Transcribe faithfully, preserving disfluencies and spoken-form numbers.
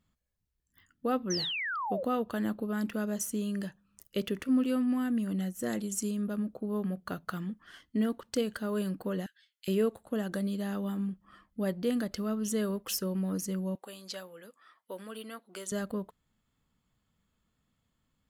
Wabula okwawukana ku bantu abasinga, ettutumu ly'omwami ono azze alizimba mu kuba omukkakkamu n'okuteekawo enkola ey'okukolaganira awamu, wadde nga tewabuzeewo okusoomoozebwa okw'enjawulo omuli n'okugezaako oku